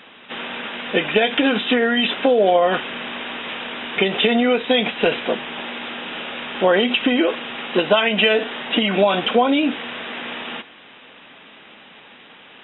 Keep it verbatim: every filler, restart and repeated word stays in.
Executive Series four Continuous Ink System for H P DesignJet T one twenty